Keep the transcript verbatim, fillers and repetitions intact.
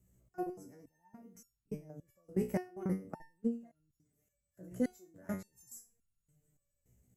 I wasn't going to get out, you know, before the weekend. I wanted it by the weekend for the kitchen, but actually